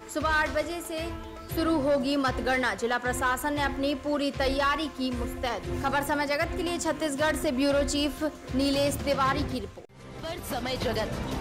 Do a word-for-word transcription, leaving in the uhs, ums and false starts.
सुबह आठ बजे से शुरू होगी मतगणना। जिला प्रशासन ने अपनी पूरी तैयारी की मुस्तैद। खबर समय जगत के लिए छत्तीसगढ़ से ब्यूरो चीफ नीलेश तिवारी की रिपोर्ट। खबर समय जगत।